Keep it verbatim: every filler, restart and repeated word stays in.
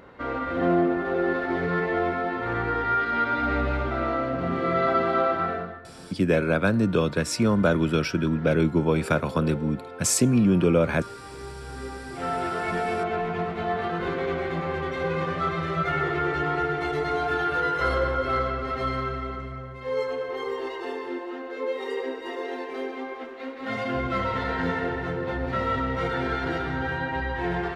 که در روند دادرسی آن برگزار شده بود برای گواهی فراخوانده بود از سه میلیون دلار حد